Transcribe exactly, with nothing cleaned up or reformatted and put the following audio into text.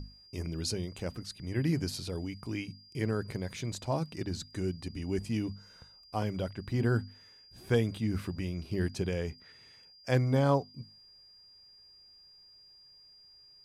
In the Resilient Catholics community, this is our weekly Inner Connections Talk. It is good to be with you. I'm Doctor Peter. Thank you for being here today. And now,